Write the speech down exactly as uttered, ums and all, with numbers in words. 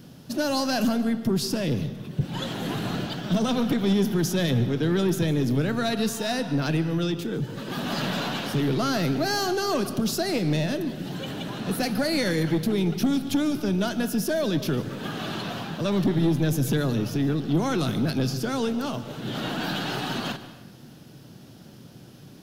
He's not all that hungry per se. I love when people use per se. What they're really saying is, whatever I just said, not even really true. So you're lying. Well, no, it's per se, man. It's that gray area between truth, truth, and not necessarily true. I love when people use necessarily. So you're, you are lying. Not necessarily, no.